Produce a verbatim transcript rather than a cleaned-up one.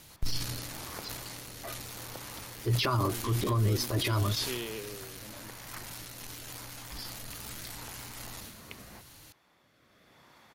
The child put on his pajamas. Sì.